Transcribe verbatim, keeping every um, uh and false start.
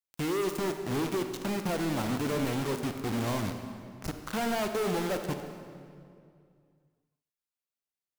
계속 외계 참사를 만들어낸 것을 보면 북한하고 뭔가 적